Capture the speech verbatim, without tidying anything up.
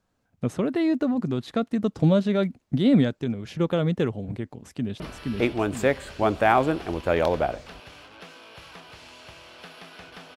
らそれで言うと僕どっちかっていうと友達がゲームやってるのを後ろから見てる方も結構好きでした。好きでした。eight one six one thousand and we'll tell you all about it.